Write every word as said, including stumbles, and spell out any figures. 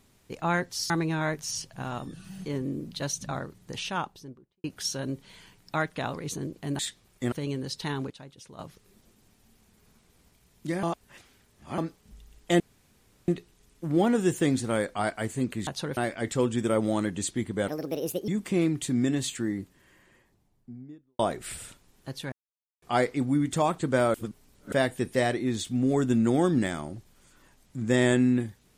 the arts, farming arts, um, in just our the shops and boutiques and art galleries and, and that thing in this town, which I just love. Yeah. Um, and, and one of the things that I, I, I think is, that sort of, I, I told you that I wanted to speak about a little bit, is that you came to ministry midlife. That's right. I we talked about the fact that that is more the norm now than